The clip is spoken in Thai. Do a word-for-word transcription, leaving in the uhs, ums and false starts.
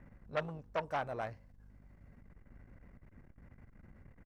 แล้วมึงต้องการอะไร